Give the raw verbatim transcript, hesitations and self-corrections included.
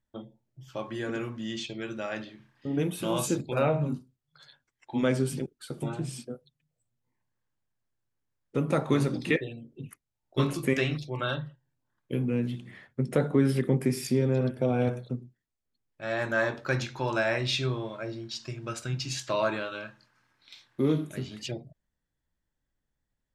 O Fabiano era o bicho, é verdade. Não lembro se você Nossa, como, tava, como, mas eu sempre que isso ah, acontecia. Tanta coisa, quanto porque tempo. quanto Quanto tempo, tempo, né? verdade. Tanta coisa que acontecia, né, naquela época. É, na época de colégio a gente tem bastante história, né? A Puta. gente